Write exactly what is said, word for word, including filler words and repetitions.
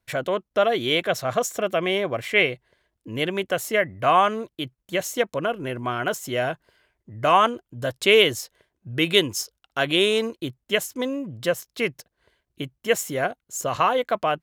शतोत्तरएकसहस्रतमे वर्षे निर्मितस्य डान् इत्यस्य पुनर्निर्माणस्य Don the chess begins again इत्यस्मिन् जस्जित् इत्यस्य सहायकपात्रं